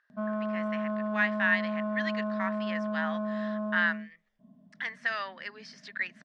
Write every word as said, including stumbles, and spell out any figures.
because they had good Wi-Fi, they had really good coffee as well. Um, and so it was just a great